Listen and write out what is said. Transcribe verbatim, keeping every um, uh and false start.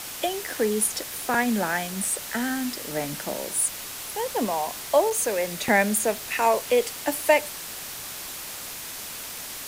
increased fine lines and wrinkles. Furthermore, also in terms of how it affects